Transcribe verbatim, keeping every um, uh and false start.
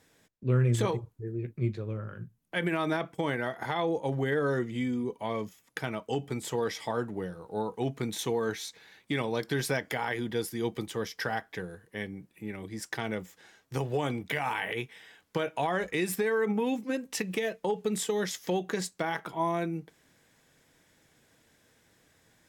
learning so, that they need to learn. I mean, on that point, how aware are you of kind of open source hardware or open source, you know, like there's that guy who does the open source tractor and, you know, he's kind of the one guy, but are, is there a movement to get open source focused back on